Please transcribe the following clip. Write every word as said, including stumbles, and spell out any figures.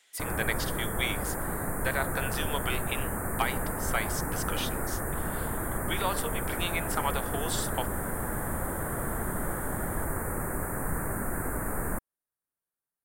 in the next few weeks that are consumable in bite-sized discussions. We'll also be bringing in some other hosts of